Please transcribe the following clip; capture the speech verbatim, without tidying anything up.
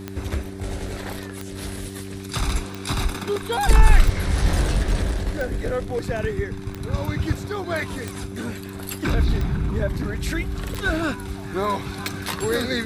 Lieutenant! We gotta get our boys out of here. No, we can still make it. You have to, you have to retreat. No, we ain't leaving.